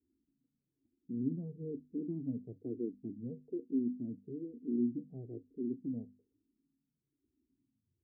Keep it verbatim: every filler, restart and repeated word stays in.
Мы должны продолжать оказывать поддержку инициативе Лиги арабских государств.